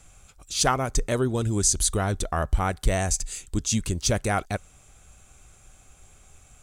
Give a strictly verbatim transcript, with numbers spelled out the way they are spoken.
Shout out to everyone who is subscribed to our podcast, which you can check out at